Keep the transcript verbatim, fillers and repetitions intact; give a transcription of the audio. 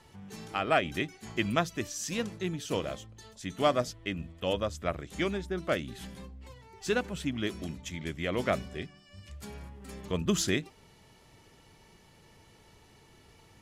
Al aire en más de cien emisoras, situadas en todas las regiones del país. ¿Será posible un Chile dialogante? Conduce